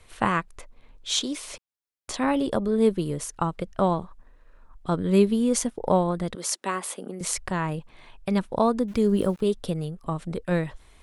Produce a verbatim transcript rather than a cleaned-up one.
fact, she's entirely oblivious of it all, oblivious of all that was passing in the sky and of all the dewy awakening of the earth.